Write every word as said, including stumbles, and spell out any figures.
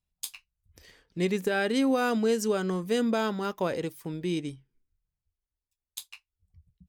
Nilizaliwa mwezi wa Novemba mwaka wa elfu mbili.